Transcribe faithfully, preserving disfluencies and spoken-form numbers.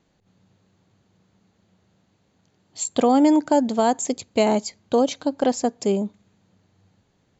строменко двадцать пять точка красоты